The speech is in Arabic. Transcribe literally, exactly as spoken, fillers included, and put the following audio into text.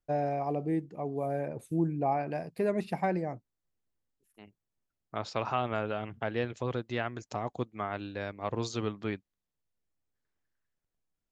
آه، على بيض او آه، فول على كده ماشي حالي يعني. مم. أنا الصراحة أنا أنا حاليا الفترة دي عامل تعاقد مع ال... مع الرز بالبيض.